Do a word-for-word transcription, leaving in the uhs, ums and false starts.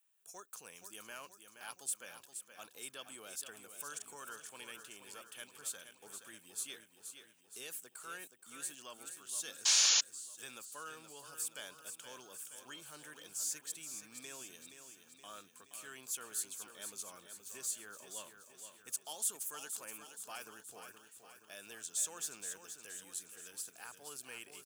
Port claims the amount Apple spent on A W S during the first quarter of twenty nineteen is up ten percent over previous year. If the current usage levels persist, then the firm will have spent a total of three hundred sixty million dollars on procuring services from Amazon this year alone. It's also further claimed by the report, and there's a source in there that they're using for this, that Apple has made a